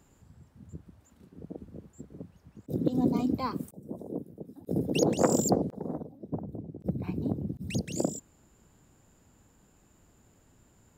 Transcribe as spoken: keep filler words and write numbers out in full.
今泣いた。何？